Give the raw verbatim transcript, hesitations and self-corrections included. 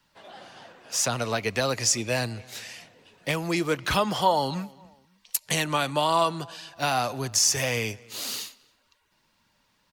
Sounded like a delicacy then. And we would come home, and my mom uh, would say,